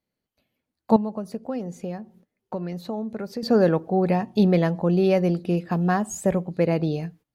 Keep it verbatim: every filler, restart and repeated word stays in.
Como consecuencia, comenzó un proceso de locura y melancolía del que jamás se recuperaría.